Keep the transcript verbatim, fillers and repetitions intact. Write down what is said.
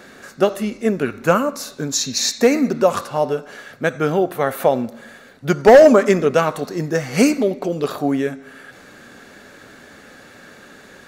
dat die inderdaad een systeem bedacht hadden met behulp waarvan de bomen inderdaad tot in de hemel konden groeien.